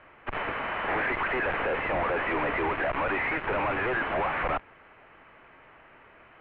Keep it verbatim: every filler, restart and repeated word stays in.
Vous écoutez la station radio météo de la Mauricie, Drummondville, Bois-Franc.